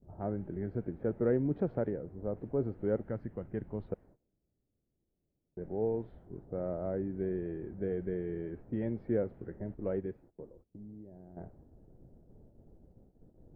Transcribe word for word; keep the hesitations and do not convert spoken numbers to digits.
ajá, de inteligencia artificial, pero hay muchas áreas, o sea, tú puedes estudiar casi cualquier cosa. De voz, o sea, hay de, de, de ciencias, por ejemplo, hay de psicología,